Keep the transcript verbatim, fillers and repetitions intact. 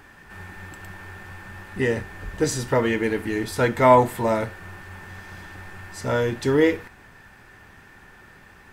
Yeah, this is probably a better view. So goal flow. So direct